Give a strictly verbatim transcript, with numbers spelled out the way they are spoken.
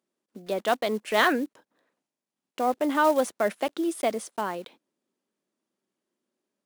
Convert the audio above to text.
Get up and tramp. Torpenhow was perfectly satisfied.